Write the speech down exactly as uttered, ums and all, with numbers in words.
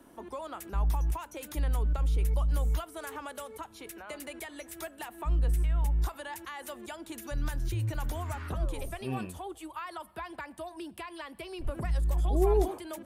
I'm grown up now, can't partake in no dumb shit. Got no gloves on a hammer, don't touch it. Nah. Them they get legs spread like fungus. Ew. Cover the eyes of young kids when man's cheek and I bore a tongue kiss. If anyone mm. told you I love bang bang, don't mean gangland, they mean Berettas. Got holes from holding the